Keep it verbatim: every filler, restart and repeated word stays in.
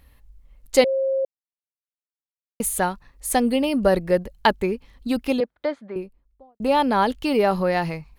ਹਿੱਸਾ ਸੰਘਣੇ ਬਰਗਦ ਅਤੇ ਯੂਕੇਲਿਪਟਸ ਦੇ ਪੌਦਿਆਂ ਨਾਲ ਘਿਰਿਆ ਹੋਇਆ ਹੈ।